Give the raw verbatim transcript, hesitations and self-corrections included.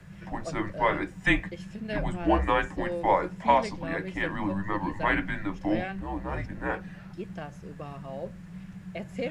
point seven five. I think it was nineteen point five. Possibly. I can't really remember. It might have been the Volt. No, not even that. Geht das überhaupt? Erzähl